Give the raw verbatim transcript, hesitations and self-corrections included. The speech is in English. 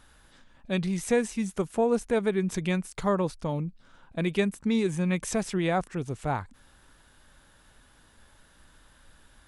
And he says he's the fullest evidence against Cardlestone, and against me as an accessory after the fact.